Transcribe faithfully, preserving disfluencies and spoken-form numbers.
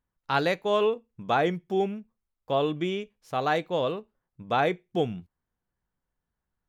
আলেকল বাইমপুম কলবি সালাইকল বাইপ্পুম